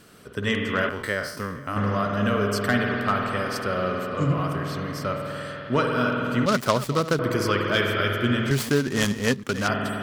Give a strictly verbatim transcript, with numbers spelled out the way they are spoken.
The name Drabblecast thrown around a lot, and I know it's kind of a podcast of, of mm-hmm. authors doing stuff. What uh, do you want to tell us about that? Because like I've I've been interested in it, but not